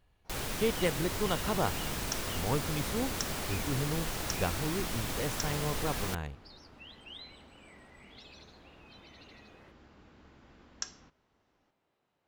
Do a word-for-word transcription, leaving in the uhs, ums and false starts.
সেই টেবলেটটো নাখাবা। মই শুনিছোঁ সেইটো হেনো গাহৰিৰ ইণ্টেষ্টাইনৰ পৰা বনায়।